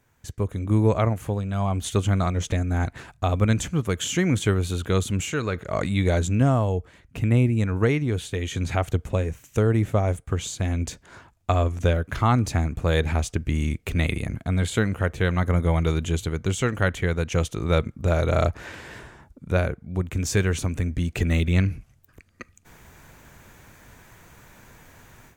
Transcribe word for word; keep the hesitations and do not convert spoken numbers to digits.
Facebook and Google, I don't fully know. I'm still trying to understand that. Uh, but in terms of like streaming services goes, I'm sure like uh, you guys know, Canadian radio stations have to play thirty-five percent of their content played has to be Canadian. And there's certain criteria. I'm not going to go into the gist of it. There's certain criteria that just that that uh, that would consider something be Canadian.